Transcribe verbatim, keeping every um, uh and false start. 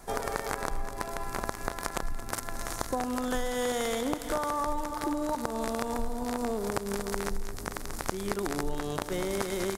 សំឡេងកងខ្មោះទីរួងពេក